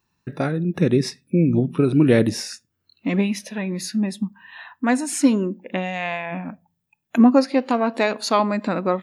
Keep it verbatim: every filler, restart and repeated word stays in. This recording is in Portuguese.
despertar interesse em outras mulheres. É bem estranho isso mesmo. Mas assim, é... uma coisa que eu estava até só aumentando agora,